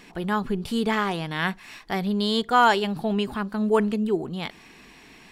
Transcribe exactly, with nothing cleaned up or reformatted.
ไปนอกพื้นที่ได้อะนะแต่ทีนี้ก็ยังคงมีความกังวลกันอยู่เนี่ย